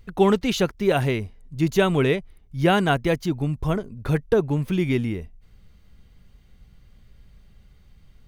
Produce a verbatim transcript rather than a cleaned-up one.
कोणती शक्ती आहे जिच्यामुळे या नात्याची गुंफ़ण घट्ट गुंफ़ली गेलीय?